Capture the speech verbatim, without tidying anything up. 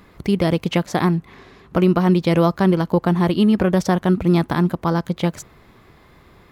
bukti dari kejaksaan. Pelimpahan dijadwalkan dilakukan hari ini berdasarkan pernyataan Kepala Kejaksaan